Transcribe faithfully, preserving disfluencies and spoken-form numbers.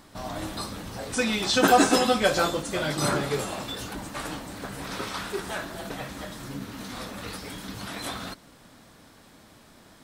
次出発するときはちゃんとつけないといけないけど。